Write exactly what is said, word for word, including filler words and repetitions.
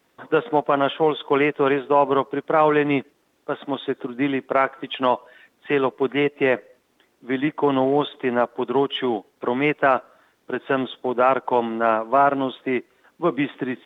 da smo pa na šolsko leto res dobro pripravljeni, pa smo se trudili praktično celo podjetje. Veliko novosti na področju prometa, predvsem s poudarkom na varnosti. V Bistrici